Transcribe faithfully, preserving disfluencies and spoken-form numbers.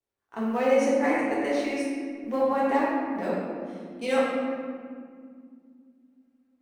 Um, were they surprised that the shoes both went down? Nope. You know